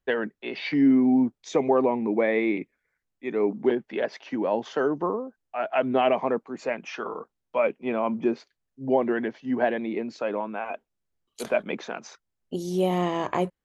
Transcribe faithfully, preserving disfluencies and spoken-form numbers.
there an issue somewhere along the way, you know, with the S Q L server? I, I'm not one hundred percent sure, but, you know, I'm just wondering if you had any insight on that, if that makes sense. Yeah, I